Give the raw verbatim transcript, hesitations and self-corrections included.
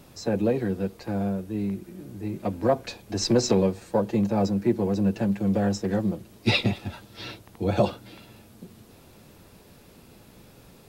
said later that uh, the, the abrupt dismissal of fourteen thousand people was an attempt to embarrass the government. Yeah, well,